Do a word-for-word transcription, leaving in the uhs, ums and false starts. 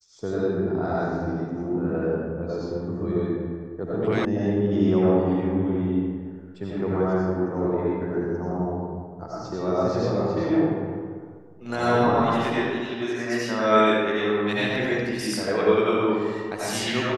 Cenas e tudo, é, vai ser muito doido. Eu também Foi. tenho N B A ao vivo e o time que eu mais curto é o Lakers, então assisti lá. Você chegou a assistir? Não, infeliz- infelizmente não. Eu, eu me arrependi disso, cara. Eu, eu, eu assisti jogo